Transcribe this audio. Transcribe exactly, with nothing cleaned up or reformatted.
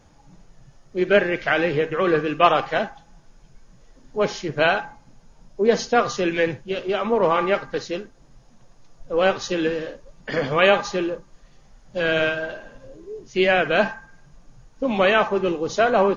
ويبرك عليه، يدعو له بالبركة والشفاء، ويستغسل منه، يأمره أن يغتسل ويغسل ويغسل ثيابه، ثم يأخذ الغسالة